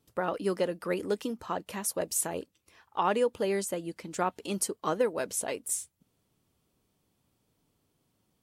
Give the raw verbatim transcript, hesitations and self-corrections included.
Sprout, you'll get a great looking podcast website, audio players that you can drop into other websites,